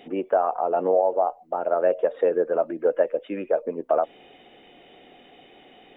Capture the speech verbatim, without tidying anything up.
vita alla nuova barra vecchia sede della biblioteca civica, quindi Palazzo